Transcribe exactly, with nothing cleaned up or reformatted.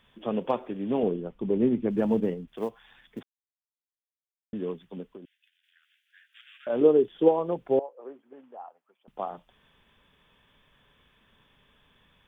fanno parte di noi, i arcobaleni che abbiamo dentro, che sono meravigliosi come quelli. Allora il suono può risvegliare questa parte.